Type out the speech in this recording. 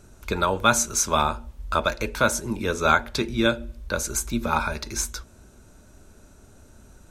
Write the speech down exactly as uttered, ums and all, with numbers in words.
Genau was es war, aber etwas in ihr sagte ihr, dass es die Wahrheit ist.